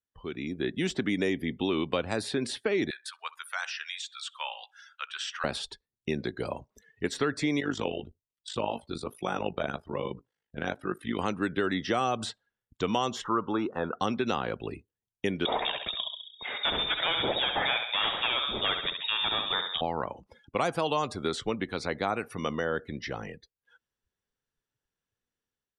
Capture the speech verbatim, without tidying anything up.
hoodie that used to be navy blue but has since faded to what the fashionistas call a distressed indigo. It's thirteen years old, soft as a flannel bathrobe, and after a few hundred dirty jobs, demonstrably and undeniably indigo. But I've held on to this one because I got it from American Giant.